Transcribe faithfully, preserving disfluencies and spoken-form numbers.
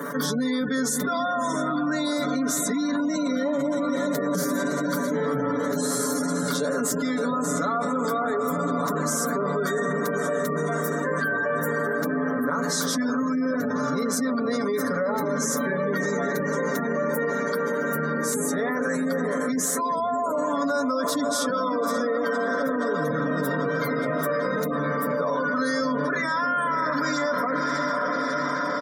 Нежные, бездомные и сильные. Женские глаза бывают ласковые. Нас чарует неземными красками. Серые и словно ночи черные. Добрые, упрямые,